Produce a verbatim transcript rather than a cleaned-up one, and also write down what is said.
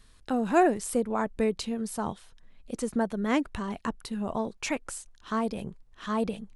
"Oh ho," said Whitebird to himself. "It is Mother Magpie up to her old tricks, hiding, hiding."